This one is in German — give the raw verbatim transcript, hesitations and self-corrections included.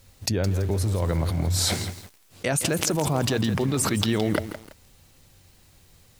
die einem sehr große Sorge machen muss. Erst letzte Woche hat ja die Bundesregierung